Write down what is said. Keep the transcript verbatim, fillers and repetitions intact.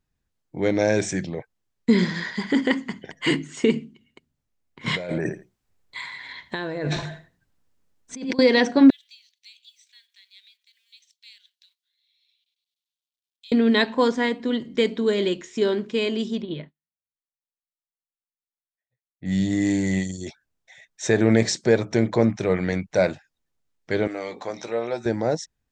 Buena decirlo. Sí. Dale. A ver, si pudieras convertirte instantáneamente en un experto en una cosa de tu, de tu elección, ¿qué elegirías? Y ser un experto en control mental, pero no control a los demás,